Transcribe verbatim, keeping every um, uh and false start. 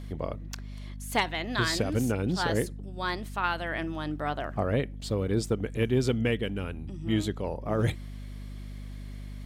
about? Seven nuns. Seven nuns, plus right. one father and one brother. All right. So it is the it is a mega nun mm-hmm. musical. All right.